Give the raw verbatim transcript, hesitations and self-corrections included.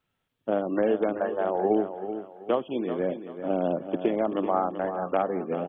အမေရိကန်နိုင်ငံကိုရောက်ရှိနေတဲ့အဲအချိန်ကမြန်မာနိုင်ငံသားတွေလည်း